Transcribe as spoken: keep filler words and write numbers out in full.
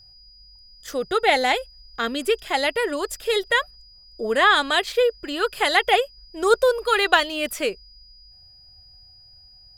ছোটবেলায় আমি যে খেলাটা রোজ খেলতাম, ওরা আমার সেই প্রিয় খেলাটাই নতুন করে বানিয়েছে!